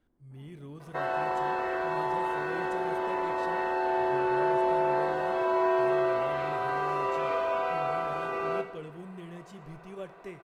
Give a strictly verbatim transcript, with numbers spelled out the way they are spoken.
मी रोज रात्रीच्या माझ्या सवयीच्या रस्त्यापेक्षा वेगळा रस्ता निवडला, कारण मला मी हरवण्याची किंवा मला कोणी पळवून नेण्याची भीती वाटते.